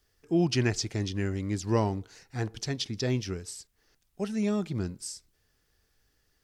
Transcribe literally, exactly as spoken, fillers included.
All genetic engineering is wrong and potentially dangerous. What are the arguments?